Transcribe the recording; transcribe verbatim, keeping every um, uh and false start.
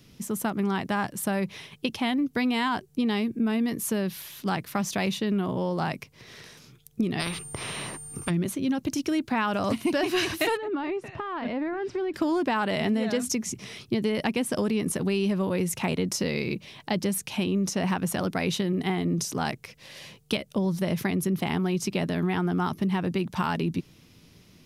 or something like that. So it can bring out, you know, moments of like frustration or like, you know, moments that you're not particularly proud of. But for the most part, everyone's really cool about it. And they're yeah. just, you know, I guess the audience that we have always catered to are just keen to have a celebration and like get all of their friends and family together and round them up and have a big party.